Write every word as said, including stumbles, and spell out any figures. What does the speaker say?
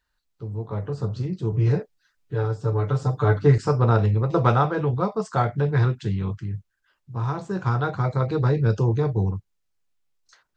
तो वो काटो, सब्जी जो भी है, प्याज टमाटर सब काट के एक साथ बना लेंगे। मतलब बना मैं लूंगा, बस काटने में हेल्प चाहिए होती है। बाहर से खाना खा खा के भाई मैं तो हो गया बोर।